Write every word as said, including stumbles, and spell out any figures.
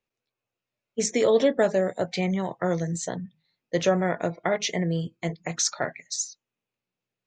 He is the older brother of Daniel Erlandsson, the drummer of Arch Enemy and Ex-Carcass.